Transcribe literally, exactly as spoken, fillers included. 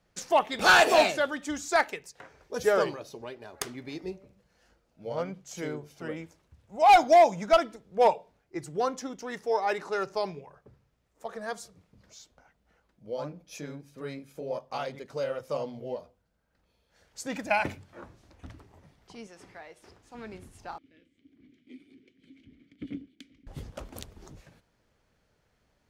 fucking smokes every two seconds. Let's Jerry. thumb wrestle right now. Can you beat me? One, two, three. Whoa, whoa, you gotta, whoa. It's one, two, three, four, I declare thumb war. Fucking have some respect. One, two, three, four, I declare a thumb war. Sneak attack. Jesus Christ. Someone needs to stop this.